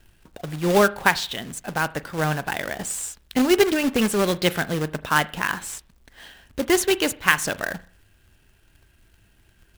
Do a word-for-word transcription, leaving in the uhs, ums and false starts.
of your questions about the coronavirus. And we've been doing things a little differently with the podcast. But this week is Passover.